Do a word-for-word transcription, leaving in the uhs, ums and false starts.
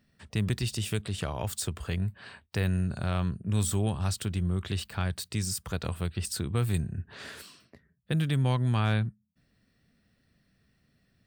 den bitte ich dich wirklich auch aufzubringen, denn ähm, nur so hast du die Möglichkeit, dieses Brett auch wirklich zu überwinden. Wenn du dir morgen mal